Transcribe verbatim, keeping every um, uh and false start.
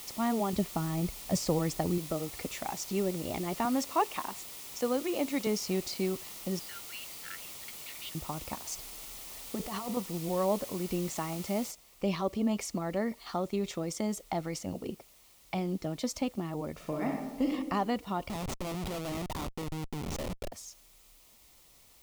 That's why I want to find a source that we both could trust, you and me. And I found this podcast. So let me introduce you to the Zoe Science and Nutrition Podcast. With the help of world-leading scientists, they help you make smarter, healthier choices every single week. And don't just take my word for it. Avid Podcast and Joanne Alpha says this.